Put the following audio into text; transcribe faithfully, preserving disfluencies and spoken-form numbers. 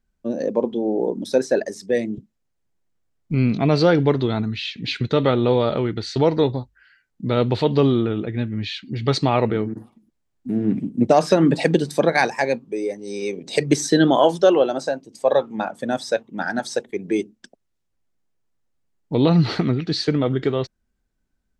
برضو مسلسل اسباني. امم انا زيك برضو، يعني مش مش متابع اللي هو قوي، بس برضو ب- ب- بفضل الاجنبي، مش مش بسمع عربي قوي. مم. مم. انت اصلا بتحب تتفرج على حاجه ب... يعني بتحب السينما افضل، ولا مثلا تتفرج مع في نفسك مع نفسك في البيت؟ والله ما ما نزلتش السينما قبل كده اصلا.